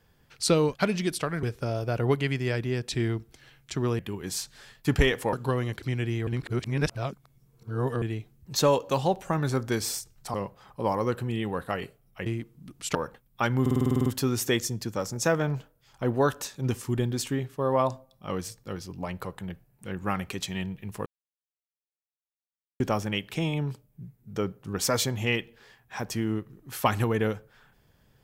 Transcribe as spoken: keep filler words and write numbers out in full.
So how did you get started with uh, that, or what gave you the idea to to really do is to pay it forward? Growing a community or community. So the whole premise of this, so a lot of the community work I, I started. I moved to the States in two thousand seven. I worked in the food industry for a while. I was I was a line cook and I ran a kitchen in, in Fort. two thousand eight came, the recession hit, had to find a way to